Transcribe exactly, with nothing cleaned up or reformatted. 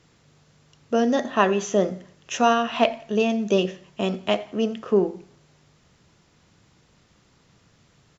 Bernard Harrison Chua Hak Lien Dave and Edwin Koo